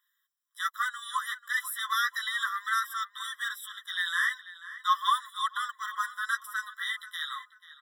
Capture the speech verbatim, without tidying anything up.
जखन ओ एकहि सेवाक लेल हमरा सँ दुई बेर शुल्क लेलनि तऽ हम होटल प्रबंधनक संग भेंट केलहुँ।